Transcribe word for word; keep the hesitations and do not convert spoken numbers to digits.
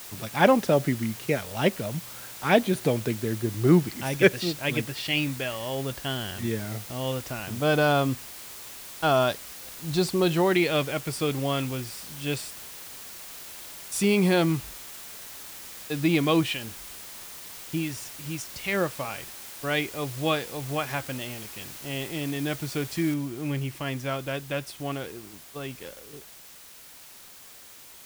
Like, I don't tell people you can't like them. I just don't think they're good movies. I get the sh- I get the shame bell all the time. Yeah, all the time. But um, uh, just majority of episode one was just seeing him, the emotion. He's he's terrified, right, of what of what happened to Anakin. And, and in episode two, when he finds out that that's one of like. Uh,